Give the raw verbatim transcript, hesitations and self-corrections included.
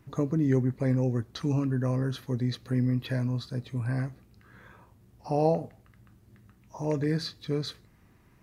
company, you'll be paying over two hundred dollars for these premium channels that you have. All, all this just